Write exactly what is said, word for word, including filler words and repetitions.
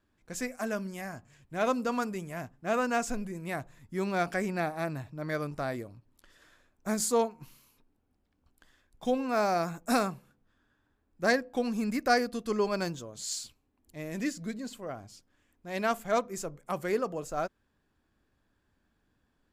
Kasi alam niya, naramdaman din niya, naranasan din niya yung uh, kahinaan na meron tayo. And so, kung, uh, uh, dahil kung hindi tayo tutulungan ng Diyos, and this is good news for us, na enough help is available sa